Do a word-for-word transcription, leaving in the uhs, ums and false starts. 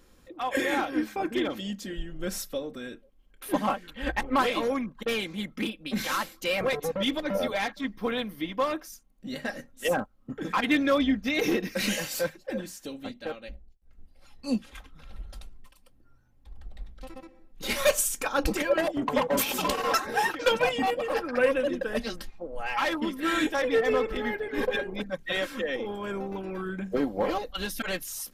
Oh yeah, you fucking beat you. You misspelled it. Fuck! At my Wait. own game, he beat me. God damn it! Wait, V-Bucks? You actually put in V-Bucks? Yes. Yeah. I didn't know you did. And you still beat Downing. Yes! God damn it! You beat me. No, but you didn't even write anything. I just I was literally typing M L K before A F K. Oh my lord! Wait, what? I just started.